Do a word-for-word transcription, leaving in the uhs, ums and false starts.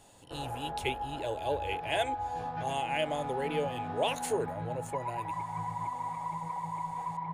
E V K E L L A M. Uh, I am on the radio in Rockford on one oh four point nine.